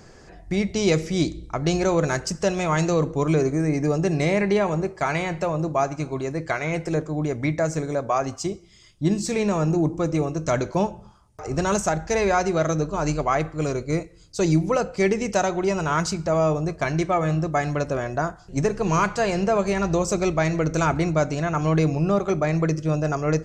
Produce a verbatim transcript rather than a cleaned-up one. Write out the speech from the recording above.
பிடிஎஃப்இ அப்படிங்கிற ஒரு நச்சுத்தன்மை வாய்ந்த ஒரு பொருள் இருக்குது. இது வந்து நேரடியாக வந்து கணையத்தை வந்து பாதிக்கக்கூடியது. கணையத்தில் இருக்கக்கூடிய பீட்டா செல்களை பாதித்து இன்சுலினை வந்து உற்பத்தியை வந்து தடுக்கும். இதனால் சர்க்கரை வியாதி வர்றதுக்கும் அதிக வாய்ப்புகள் இருக்குது. ஸோ இவ்வளோ கெடுதி தரக்கூடிய அந்த நான்ஸ்டிக் தவாவை வந்து கண்டிப்பாக வந்து பயன்படுத்த வேண்டாம். இதற்கு மாற்றாக எந்த வகையான தோசைகள் பயன்படுத்தலாம் அப்படின்னு பார்த்தீங்கன்னா, நம்மளுடைய முன்னோர்கள் பயன்படுத்திட்டு வந்த நம்மளுடைய